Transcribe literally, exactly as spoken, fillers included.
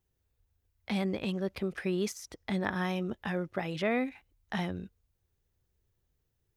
an Anglican priest, and I'm a writer. Um,